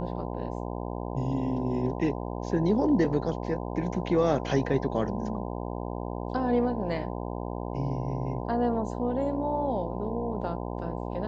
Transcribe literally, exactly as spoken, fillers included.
楽しかったです。えー、え、それ日本で部活やってるときは大会とかあるんですか？あ、ありますね。えー、あ、でもそれもどうだったんですけど、